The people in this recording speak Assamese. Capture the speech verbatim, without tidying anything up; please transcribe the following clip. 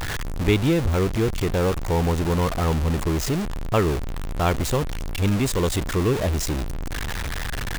বেদীয়ে ভাৰতীয় থিয়েটাৰত কৰ্মজীৱনৰ আৰম্ভণি কৰিছিল আৰু তাৰ পিছত হিন্দী চলচ্চিত্ৰলৈ আহিছিল।